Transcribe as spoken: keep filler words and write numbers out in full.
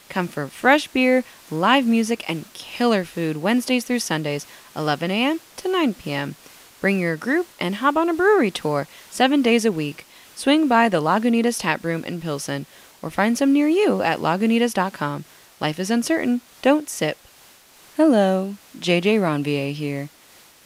Come for fresh beer, live music, and killer food Wednesdays through Sundays, eleven a m to nine p m Bring your group and hop on a brewery tour seven days a week. Swing by the Lagunitas Tap Room in Pilsen, or find some near you at lagunitas dot com. Life is uncertain. Don't sip. Hello, J J Ronvier here.